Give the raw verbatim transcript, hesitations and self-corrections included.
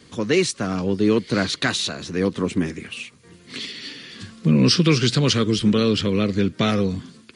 de esta o de otras casas, de otros medios? Bueno, nosotros que estamos acostumbrados a hablar del paro